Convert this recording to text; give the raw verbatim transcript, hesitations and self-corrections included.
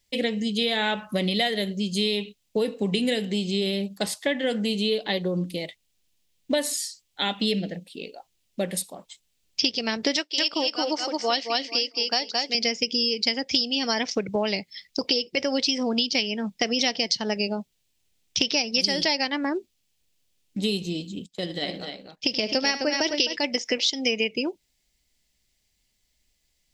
रख दीजिए, आप वनीला रख दीजिए, कोई पुडिंग रख दीजिए, कस्टर्ड रख दीजिए, आई डोंट केयर, बस आप ये मत रखिएगा बटर स्कॉच। ठीक है मैम। तो जो केक होगा वो फुटबॉल केक होगा, जिसमें जैसे कि जैसा थीम ही हमारा फुटबॉल है, तो केक पे तो वो चीज होनी चाहिए ना, तभी जाके अच्छा लगेगा। ठीक है, ये चल जाएगा ना मैम? जी जी जी चल जाएगा। ठीक है, तो मैं आपको एक बार केक का डिस्क्रिप्शन दे देती हूँ।